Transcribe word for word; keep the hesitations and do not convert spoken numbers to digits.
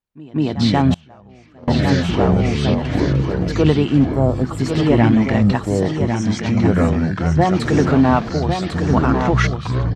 Med känsla skulle det inte existera några klasser. Vem skulle kunna påstå att forskning